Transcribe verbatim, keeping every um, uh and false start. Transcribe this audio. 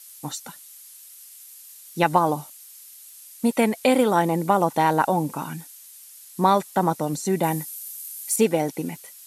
musta. Ja valo. Miten erilainen valo täällä onkaan. Malttamaton sydän, siveltimet,